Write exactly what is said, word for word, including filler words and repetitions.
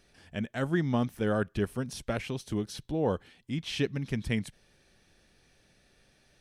And every month there are different specials to explore. Each shipment contains